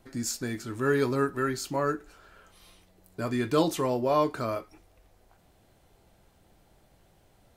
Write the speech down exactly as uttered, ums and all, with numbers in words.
These snakes are very alert, very smart. Now the adults are all wild caught.